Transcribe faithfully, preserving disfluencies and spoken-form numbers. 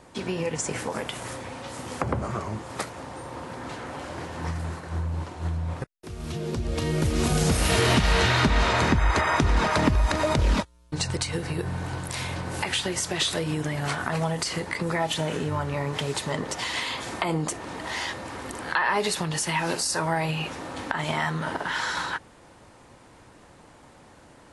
You'd be here to see Ford. Uh-oh. To the two of you, actually especially you, Layla, I wanted to congratulate you on your engagement. And I, I just wanted to say how sorry I am. Uh,